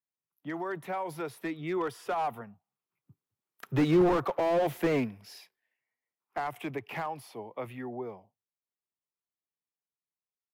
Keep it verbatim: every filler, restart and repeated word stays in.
Your word tells us that you are sovereign, that you work all things after the counsel of your will.